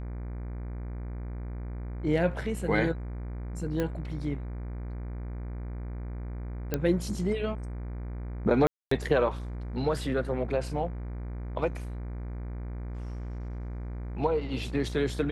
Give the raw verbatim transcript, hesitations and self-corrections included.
Et après, ça Ouais. devient, ça devient compliqué. T'as pas une petite idée, genre? Bah moi, je mettrais alors. Moi, si je dois faire mon classement, en fait, moi, je te, je te- je te le